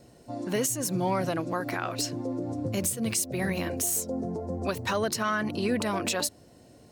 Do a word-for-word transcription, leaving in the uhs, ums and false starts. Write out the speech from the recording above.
This is more than a workout. It's an experience. With Peloton, you don't just